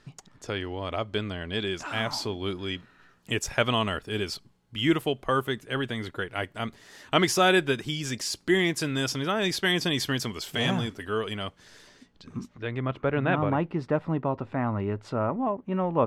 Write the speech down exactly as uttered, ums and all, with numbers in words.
I'll tell you what, I've been there, and it is oh. absolutely, it's heaven on earth. It is beautiful, perfect. Everything's great. I, I'm I'm excited that he's experiencing this, and he's not experiencing, he's experiencing with his family, yeah. with the girl, you know. Doesn't get much better than that, no, buddy. Mike is definitely about the family. It's, uh, well, you know, look,